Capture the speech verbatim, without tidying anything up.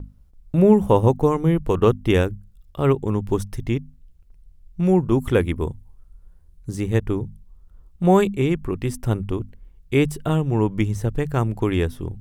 মোৰ সহকৰ্মীৰ পদত্যাগ আৰু অনুপস্থিতিত মোৰ দুখ লাগিব যিহেতু মই এই প্ৰতিষ্ঠানটোত এইচ আৰ মুৰব্বী হিচাপে কাম কৰি আছোঁ।